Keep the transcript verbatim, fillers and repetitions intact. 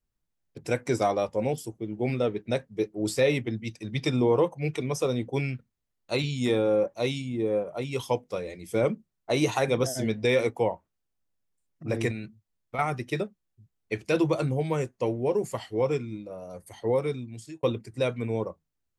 بتركز على تناسق الجمله بتنك ب... وسايب البيت البيت اللي وراك ممكن مثلا يكون اي اي اي خبطه، يعني فاهم، اي حاجه بس ايوه مديه ايقاع. ايوه لكن بعد كده ابتدوا بقى ان هم يتطوروا في حوار ال... في حوار الموسيقى اللي بتتلعب من ورا.